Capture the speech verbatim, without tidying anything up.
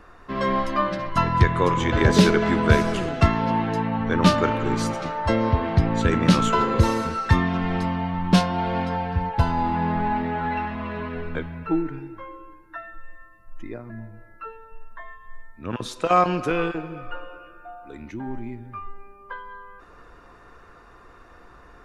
e ti accorgi di essere più vecchio e non per questo sei meno solo. Eppure ti amo, nonostante le ingiurie.